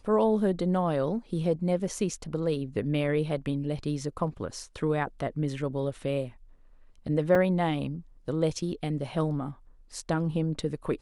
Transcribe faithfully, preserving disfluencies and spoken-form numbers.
For all her denial, he had never ceased to believe that Mary had been Letty's accomplice throughout that miserable affair, and the very name, the Letty and the Helmer, stung him to the quick.